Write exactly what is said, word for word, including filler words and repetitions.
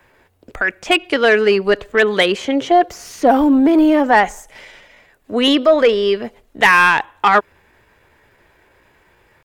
particularly with relationships, so many of us, we believe that our